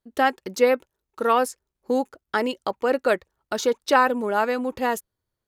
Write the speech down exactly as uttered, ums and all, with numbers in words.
युध्दांत jab, cross, hook आनी uppercut अशे चार मुळावे मुठे आसतात.